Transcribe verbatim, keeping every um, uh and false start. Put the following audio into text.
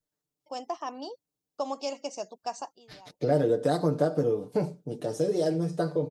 cuentas a mí cómo quieres que sea tu casa ideal. Claro, yo te voy a contar, pero mi casa ideal no es tan